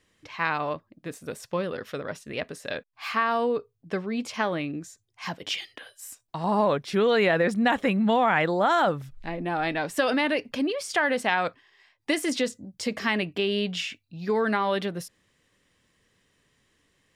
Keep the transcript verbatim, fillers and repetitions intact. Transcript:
how, this is a spoiler for the rest of the episode, how the retellings have agendas. Oh, Julia, there's nothing more I love. I know, I know. So, Amanda, can you start us out? This is just to kind of gauge your knowledge of the